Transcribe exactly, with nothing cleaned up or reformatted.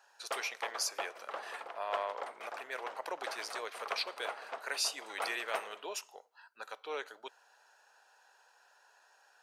с источниками света. Например, вот попробуйте сделать в фотошопе красивую деревянную доску, на которой как будто